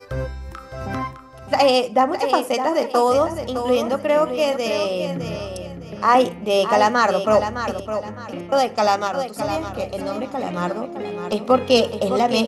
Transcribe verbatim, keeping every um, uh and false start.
Eh, da muchas eh, facetas de todos, facetas de incluyendo todos, creo que de, de, ay, de Calamardo, de pero, Calamardo, pero, de Calamardo, ¿tú sabías que el nombre Calamardo es porque es la,